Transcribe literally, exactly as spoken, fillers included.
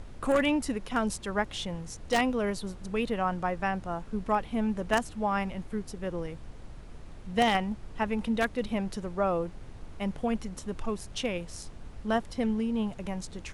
According to the Count's directions, Danglars was waited on by Vampa, who brought him the best wine and fruits of Italy. Then, having conducted him to the road, and pointed to the post-chaise, left him leaning against a tree.